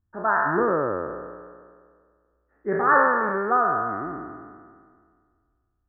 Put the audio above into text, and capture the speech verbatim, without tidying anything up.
Các bạn look. If I really love you,